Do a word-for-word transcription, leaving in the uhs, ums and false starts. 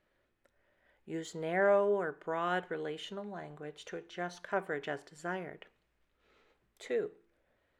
Use narrow or broad relational language to adjust coverage as desired. Two,